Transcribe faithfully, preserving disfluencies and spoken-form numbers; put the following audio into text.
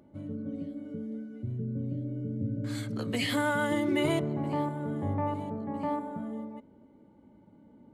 Look behind me.